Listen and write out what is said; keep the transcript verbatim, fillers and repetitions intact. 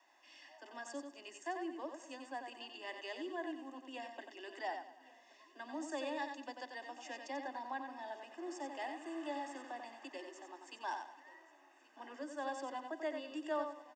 termasuk jenis sawi box yang saat ini di harga lima ribu rupiah per kilogram. Namun sayang akibat terdampak cuaca, tanaman mengalami kerusakan sehingga hasil panen tidak bisa maksimal. Menurut salah seorang petani di kawasan